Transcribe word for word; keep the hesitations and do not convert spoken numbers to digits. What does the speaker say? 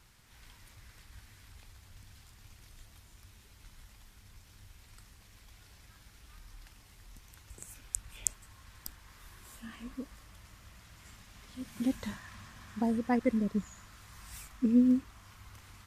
เล็ดใบใบเป็นแบบนี้